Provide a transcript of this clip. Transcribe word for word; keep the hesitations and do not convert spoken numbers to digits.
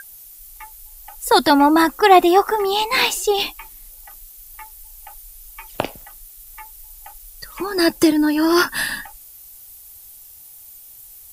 外も真っ暗でよく見えないし。どうなってるのよ。